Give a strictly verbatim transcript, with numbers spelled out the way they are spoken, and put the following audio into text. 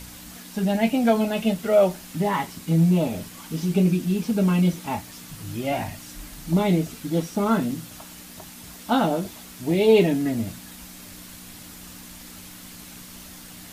So then I can go and I can throw that in there. This is going to be e to the minus x. Yes. Minus the sine of, wait a minute.